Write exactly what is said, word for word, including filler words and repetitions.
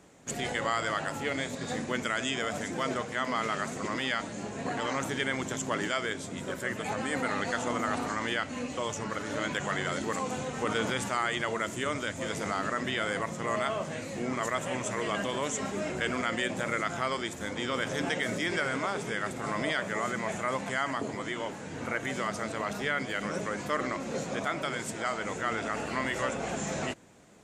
Que va de vacaciones, que se encuentra allí de vez en cuando, que ama la gastronomía, porque Donosti tiene muchas cualidades y defectos también, pero en el caso de la gastronomía todos son precisamente cualidades. Bueno, pues desde esta inauguración, de aquí desde la Gran Vía de Barcelona, un abrazo, un saludo a todos, en un ambiente relajado, distendido, de gente que entiende además de gastronomía, que lo ha demostrado, que ama, como digo, repito, a San Sebastián y a nuestro entorno, de tanta densidad de locales gastronómicos.